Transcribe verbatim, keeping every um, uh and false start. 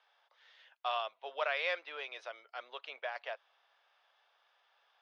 Um, but what I am doing is I'm I'm looking back at